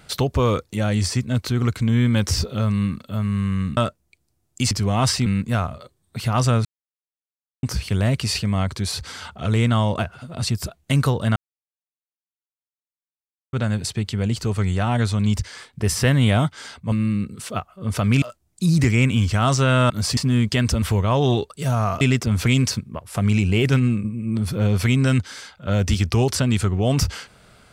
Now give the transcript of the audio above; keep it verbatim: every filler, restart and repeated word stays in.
stoppen. Ja, je ziet natuurlijk nu met een, een, een situatie... Ja, Gaza gelijk is gemaakt. Dus alleen al, als je het enkel en dan spreek je wellicht over jaren, zo niet decennia. Maar een, een familie, iedereen in Gaza, nu kent een vooral ja, lid, een vriend, familieleden, vrienden die gedood zijn, die verwond.